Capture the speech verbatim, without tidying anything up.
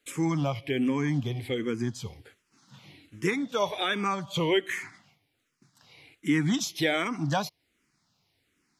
fuhr nach der neuen Genfer Übersetzung. Denkt doch einmal zurück. Ihr wisst ja, dass